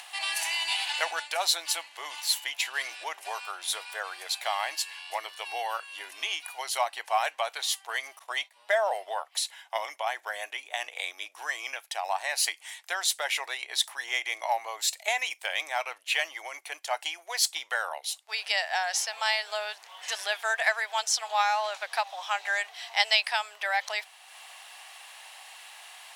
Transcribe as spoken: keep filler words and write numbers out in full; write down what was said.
There were dozens of booths featuring woodworkers of various kinds. One of the more unique was occupied by the Spring Creek Barrel Works, owned by Randy and Amy Green of Tallahassee. Their specialty is creating almost anything out of genuine Kentucky whiskey barrels. We get a semi-load delivered every once in a while of a couple hundred, and they come directly